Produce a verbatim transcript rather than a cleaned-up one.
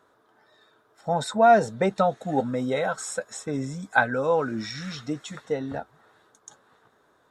Françoise Bettencourt-Meyers saisit alors le juge des tutelles.